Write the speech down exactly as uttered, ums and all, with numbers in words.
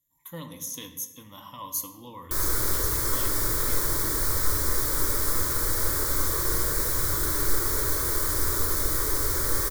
currently sits in the House of Lords as